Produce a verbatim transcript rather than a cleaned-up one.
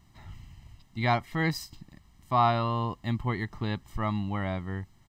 You got first file, import your clip from wherever.